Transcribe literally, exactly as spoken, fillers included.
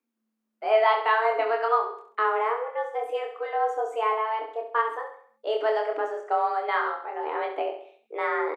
Exactamente, fue como, abrámonos de círculo social a ver qué pasa. Y pues lo que pasó es como, no, pues obviamente nada,